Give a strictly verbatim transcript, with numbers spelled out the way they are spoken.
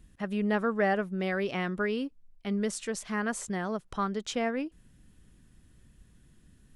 Have you never read of Mary Ambree and Mistress Hannah Snell of Pondicherry?